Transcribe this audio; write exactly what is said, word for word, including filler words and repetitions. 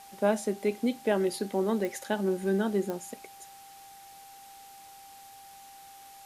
Pas, cette technique permet cependant d'extraire le venin des insectes.